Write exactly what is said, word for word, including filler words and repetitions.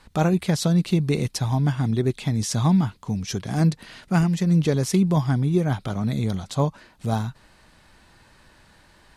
برای کسانی که به اتهام حمله به کنیسه ها محکوم شدند و همچنین جلسه‌ای با همه رهبران ایالت‌ها و